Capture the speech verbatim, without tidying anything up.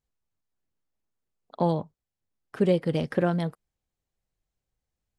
어, 그래, 그래. 그러면,